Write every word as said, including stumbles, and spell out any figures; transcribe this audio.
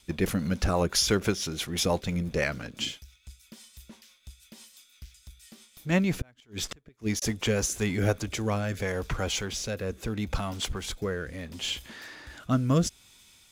the different metallic surfaces, resulting in damage. Manufacturers typically suggest that you have the drive air pressure set at thirty pounds per square inch. On most